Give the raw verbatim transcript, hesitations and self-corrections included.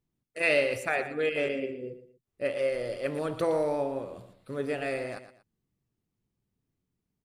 Eh, sai, lui è, è- è molto, come dire,